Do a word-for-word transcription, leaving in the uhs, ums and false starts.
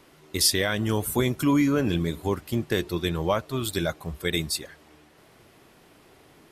Ese año fue incluido en el mejor quinteto de novatos de la conferencia.